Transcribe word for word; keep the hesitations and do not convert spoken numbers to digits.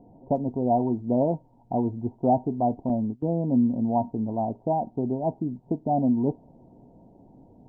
technically I was there. I was distracted by playing the game and, and watching the live chat. So to actually sit down and listen